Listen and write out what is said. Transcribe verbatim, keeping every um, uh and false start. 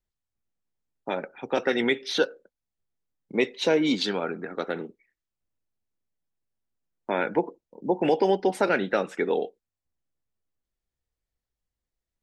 はい。博多にめっちゃ、めっちゃいいジムあるんで、博多に。はい。僕、僕もともと佐賀にいたんですけど、